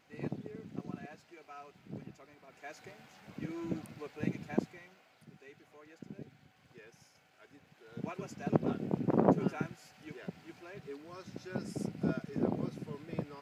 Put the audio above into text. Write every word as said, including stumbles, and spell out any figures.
Dan here. I want to ask you about, when you're talking about cash games, you were playing a cash game the day before yesterday? Yes, I did. Uh, what was that about? Two uh, times you, yeah. you played? It was just, uh, it was for me not